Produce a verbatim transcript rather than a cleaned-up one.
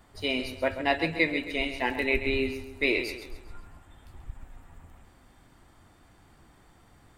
change, but nothing can be changed until it is faced.